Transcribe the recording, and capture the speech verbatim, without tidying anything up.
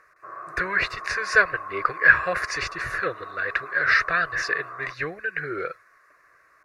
Durch die Zusammenlegung erhofft sich die Firmenleitung Ersparnisse in Millionenhöhe.